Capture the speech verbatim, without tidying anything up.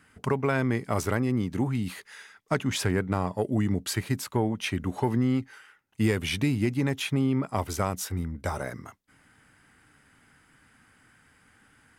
Problémy a zranění druhých, ať už se jedná o újmu psychickou či duchovní, je vždy jedinečným a vzácným darem.